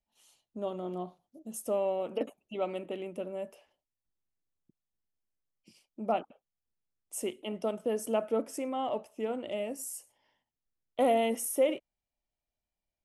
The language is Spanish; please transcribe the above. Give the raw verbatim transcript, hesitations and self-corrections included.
No, no, no. Esto definitivamente el Internet. Vale, sí. Entonces la próxima opción es eh, ser